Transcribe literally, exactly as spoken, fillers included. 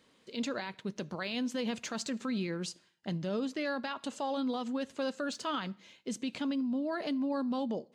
to interact with the brands they have trusted for years, and those they are about to fall in love with for the first time, is becoming more and more mobile.